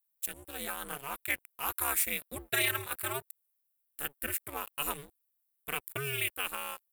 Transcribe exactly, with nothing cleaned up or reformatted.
Chandrayaan rocket आकाशे उड्डयनम् अकरोत्। तद्दृष्ट्वा अहं प्रफुल्लितः